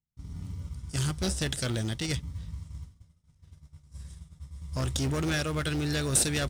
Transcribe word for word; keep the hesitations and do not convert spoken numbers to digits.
यहाँ पे सेट कर लेना, ठीक है। और कीबोर्ड में एरो बटन मिल जाएगा, उससे भी आप